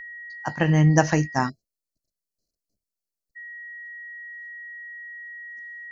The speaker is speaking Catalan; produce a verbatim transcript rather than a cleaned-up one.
aprenent d'afaitar.